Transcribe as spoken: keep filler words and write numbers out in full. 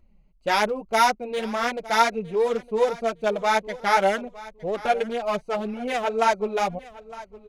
चारूकात निर्माण काज जोर शोर सँ चलबाक कारण होटल में असहनीय हल्ला गुल्ला भ